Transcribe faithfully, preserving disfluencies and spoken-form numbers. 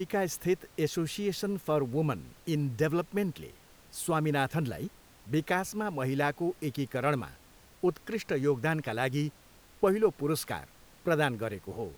America स्थित association for woman in डेभलपमेन्टले स्वामीनाथनलाई विकासमा महिलाको एकीकरणमा उत्कृष्ट योगदानका लागि पहिलो पुरस्कार प्रदान गरेको हो।